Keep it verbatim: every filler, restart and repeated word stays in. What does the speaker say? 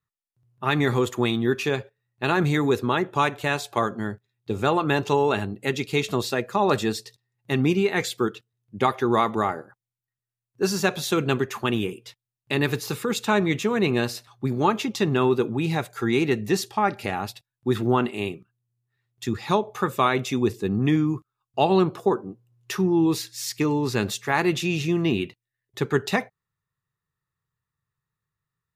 I'm your host, Wayne Yurcha, and I'm here with my podcast partner, developmental and educational psychologist and media expert, Doctor Rob Reier. This is episode number twenty-eight. And if it's the first time you're joining us, we want you to know that we have created this podcast with one aim: to help provide you with the new, all-important tools, skills, and strategies you need to protect